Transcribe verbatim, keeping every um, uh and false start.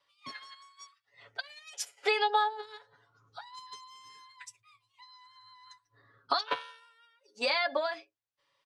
Cinema! Oh, yeah, boy.